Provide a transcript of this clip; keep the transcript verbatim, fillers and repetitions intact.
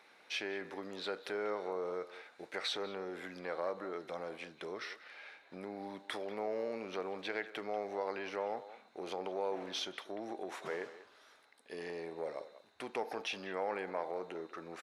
chez Brumisateur euh, aux personnes vulnérables dans la ville d'Auch. Nous tournons, nous allons directement voir les gens aux endroits où ils se trouvent, au frais. Et voilà, tout en continuant les maraudes que nous faisons.